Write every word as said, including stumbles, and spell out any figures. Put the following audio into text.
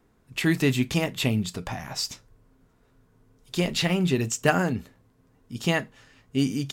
The truth is, you can't change the past. You can't change it. It's done. You can't, you, you,